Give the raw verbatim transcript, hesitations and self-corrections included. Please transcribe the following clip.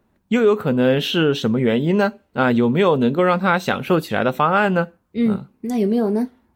又有可能是什么原因呢？啊，有没有能够让他享受起来的方案呢？嗯，啊、那有没有呢？